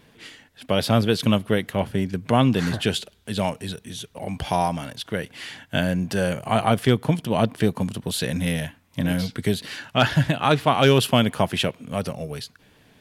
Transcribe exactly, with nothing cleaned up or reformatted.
By the sounds of it, it's going to have great coffee. The branding is just is on is, is on par, man. It's great, and uh, I, I feel comfortable. I'd feel comfortable sitting here, you know, yes. because I I, find, I always find a coffee shop. I don't always.